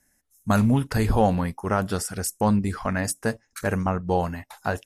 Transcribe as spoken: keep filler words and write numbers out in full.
Malmultaj homoj kuraĝas respondi honeste per malbone al